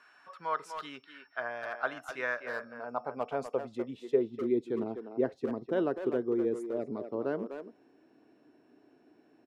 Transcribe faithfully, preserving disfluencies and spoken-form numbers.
morski. E, Alicję e, na pewno często widzieliście i widujecie na jachcie Martela, którego jest armatorem.